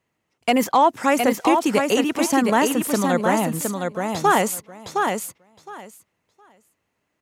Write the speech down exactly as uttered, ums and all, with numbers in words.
And is all priced at fifty to eighty percent less than similar brands. Plus, plus, plus, plus.